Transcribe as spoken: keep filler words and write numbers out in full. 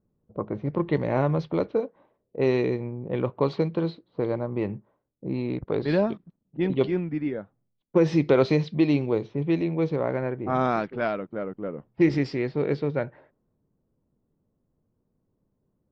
Porque si es porque me da más plata, en, en los call centers se ganan bien. Y pues yo, Mirá, ¿quién, yo- quién diría? pues sí, pero si es bilingüe, si es bilingüe se va a ganar bien. Ah, Entonces, claro, claro, claro. sí, sí, sí, eso, eso dan.